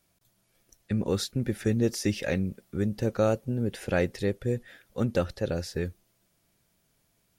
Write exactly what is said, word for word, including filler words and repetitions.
Im Osten befindet sich ein Wintergarten mit Freitreppe und Dachterrasse.